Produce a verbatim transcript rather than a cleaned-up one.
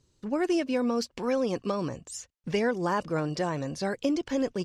Worthy of your most brilliant moments. Their lab-grown diamonds are independently